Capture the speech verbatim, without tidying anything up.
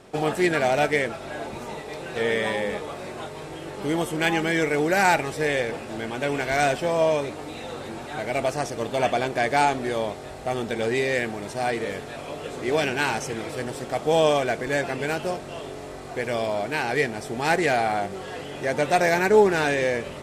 Un buen fin de, la verdad que eh, tuvimos un año medio irregular, no sé, me mandaron una cagada yo, la carrera pasada se cortó la palanca de cambio, estando entre los diez en Buenos Aires, y bueno, nada, se nos, se nos escapó la pelea del campeonato, pero nada, bien, a sumar y a, y a tratar de ganar una, de,